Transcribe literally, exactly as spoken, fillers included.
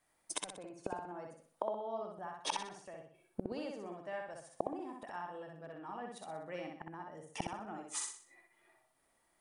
terpenes, flavonoids, all of that chemistry. We as aromatherapists only have to add a little bit of knowledge to our brain, and that is cannabinoids.